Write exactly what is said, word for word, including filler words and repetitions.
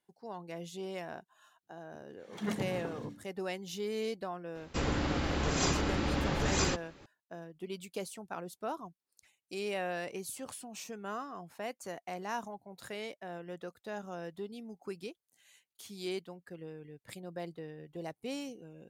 beaucoup engagée euh, euh, auprès, euh, auprès d'O N G, dans le, dans le en fait, euh, euh, de l'éducation par le sport. Et, euh, et sur son chemin, en fait, elle a rencontré euh, le docteur euh, Denis Mukwege, qui est donc le, le prix Nobel de, de la paix, euh,